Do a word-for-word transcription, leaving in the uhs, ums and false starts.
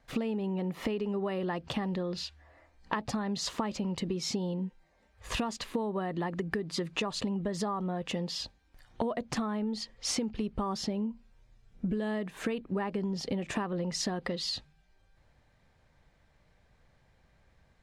flaming and fading away like candles, at times fighting to be seen, thrust forward like the goods of jostling bazaar merchants, or at times simply passing, blurred freight wagons in a travelling circus.